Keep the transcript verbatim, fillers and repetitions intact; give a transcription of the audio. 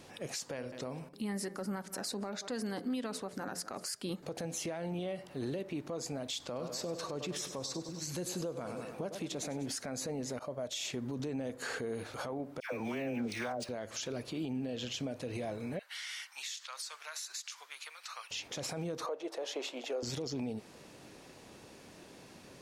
ekspertom. Językoznawca Suwalszczyzny Mirosław Nalaskowski. Potencjalnie lepiej poznać to, co odchodzi w sposób zdecydowany. Łatwiej czasami w skansenie zachować budynek, chałupę, młyn, wiatrak, wszelakie inne rzeczy materialne, niż to, co wraz z człowiekiem odchodzi. Czasami odchodzi też, jeśli idzie o zrozumienie.